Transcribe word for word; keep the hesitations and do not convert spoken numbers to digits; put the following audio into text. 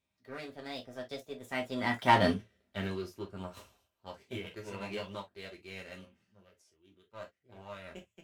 green to me because I just did the same thing at Cadden, and it was looking like, oh yeah, because then I get knocked out again, and well, that's silly, but, but yeah. why? Uh,